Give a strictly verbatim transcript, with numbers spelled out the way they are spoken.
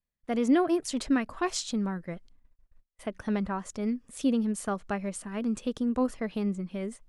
"That is no answer to my question, Margaret," said Clement Austin, seating himself by her side and taking both her hands in his.